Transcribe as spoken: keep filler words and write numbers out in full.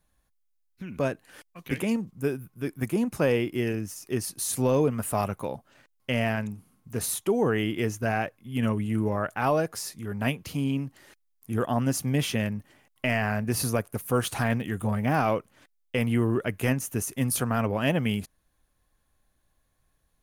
Hmm. But okay. the game, the, the the gameplay is is slow and methodical, and the story is that you know you are Alex, you're nineteen, you're on this mission, and this is like the first time that you're going out, and you're against this insurmountable enemy.